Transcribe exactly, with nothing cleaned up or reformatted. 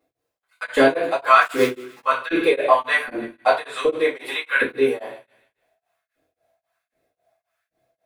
ਅਚਾਨਕ ਆਕਾਸ਼ ਵਿੱਚ ਬੱਦਲ ਘਿਰ ਆਉਂਦੇ ਹਨ ਅਤੇ ਜ਼ੋਰ ਦੀ ਬਿਜਲੀ ਕੜਕਦੀ ਹੈ।